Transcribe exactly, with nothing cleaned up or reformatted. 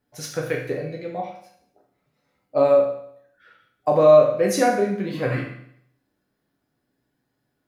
das perfekte Ende gemacht. Äh, aber wenn sie halt bringt, bin ich happy.